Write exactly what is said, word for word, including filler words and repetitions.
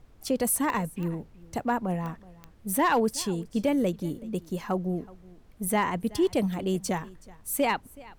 ce ta sa'a biyu ta Babura. Za a wuce gidan Lage da ke hagu. Za a bi titin Haɗeja sai a